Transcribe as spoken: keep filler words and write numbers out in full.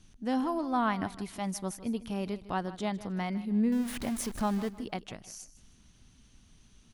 The whole line of defense was indicated by the gentlemen who moved and seconded the address.